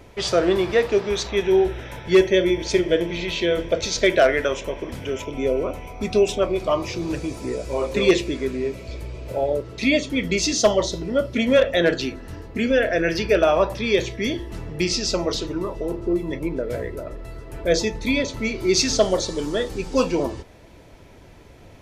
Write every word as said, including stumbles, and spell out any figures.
सर्वे नहीं किया क्योंकि उसके जो ये थे अभी सिर्फ बेनिफिशियरी शेयर पच्चीस का ही टारगेट है उसका जो उसको दिया हुआ है, तो उसने अपने काम शुरू नहीं किया। और थ्री एच पी के लिए और three H P DC submersible में प्रीमियर एनर्जी प्रीमियर एनर्जी के अलावा three H P DC submersible में और कोई नहीं लगाएगा। ऐसे three H P AC submersible में इको जोन